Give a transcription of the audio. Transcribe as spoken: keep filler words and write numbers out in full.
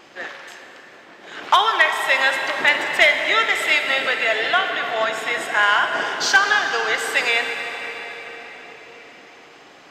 Our next singers to entertain you this evening with their lovely voices are Shannon Lewis singing